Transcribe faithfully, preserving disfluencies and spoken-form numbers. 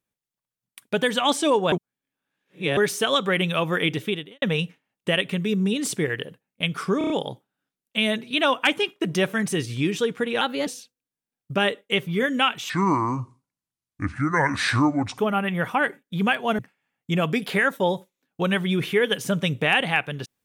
But there's also a way yeah, we're celebrating over a defeated enemy that it can be mean-spirited and cruel. And, you know, I think the difference is usually pretty obvious. But if you're not sure, if you're not sure what's going on in your heart, you might want to, you know, be careful whenever you hear that something bad happened to